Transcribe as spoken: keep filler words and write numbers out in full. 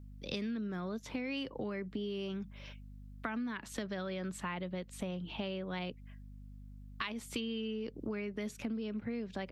in the military or being from that civilian side of it, saying, hey, like, I see where this can be improved. Like,